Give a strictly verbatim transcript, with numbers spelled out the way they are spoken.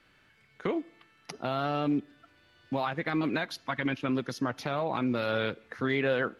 Cool. Um, well, I think I'm up next. Like I mentioned, I'm Lucas Martel. I'm the creator